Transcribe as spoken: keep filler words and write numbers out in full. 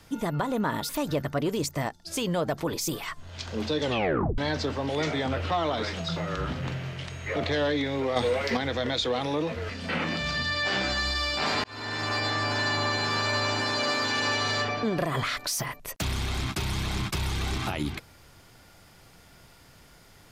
La vida vale más feia de periodista, si no de policia. We'll take an answer from Olympia on the car license. Look, Harry, you uh, mind if I mess around a little? Relaxa't. Ai.